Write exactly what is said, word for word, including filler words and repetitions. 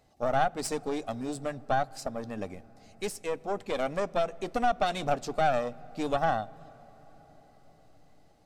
और आप इसे कोई अम्यूजमेंट पार्क समझने लगे। इस एयरपोर्ट के रनवे पर इतना पानी भर चुका है कि वहां